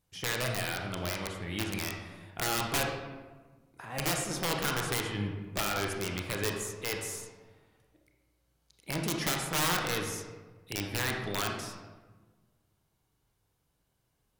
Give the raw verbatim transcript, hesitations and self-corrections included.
Sure they have, and the way in which they're using it. Uh, but I guess this whole conversation bothers me because it's it's antitrust law is a very blunt